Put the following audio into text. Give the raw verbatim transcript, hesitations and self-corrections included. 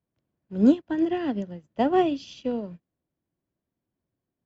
мне понравилось давай еще